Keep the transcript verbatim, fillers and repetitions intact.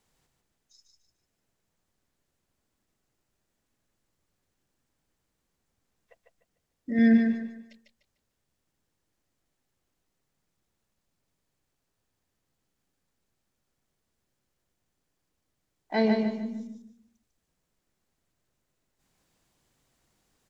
مم. ايوه.